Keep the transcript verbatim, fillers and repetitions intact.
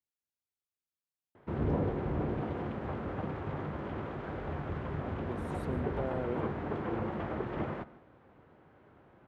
بص انت.